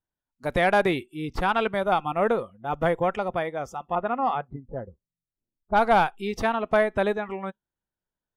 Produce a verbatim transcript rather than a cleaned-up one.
గతేడాది ఈ ఛానల్ మీద మనోడు డెబ్బై కోట్లకు పైగా సంపాదనను ఆర్జించాడు. కాగా ఈ ఛానల్పై తల్లిదండ్రుల